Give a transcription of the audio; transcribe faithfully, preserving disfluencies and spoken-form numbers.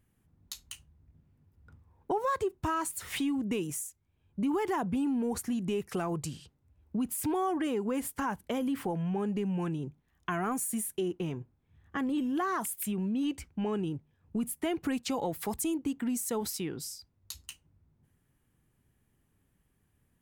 Over the past few days, the weather been mostly dey cloudy, with small rain wey start early for Monday morning around six a m and e last till mid-morning with temperature of fourteen degrees Celsius.